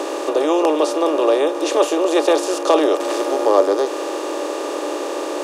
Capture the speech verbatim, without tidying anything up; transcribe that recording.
yoğun olmasından dolayı içme suyumuz yetersiz kalıyor. Bizim bu mahallede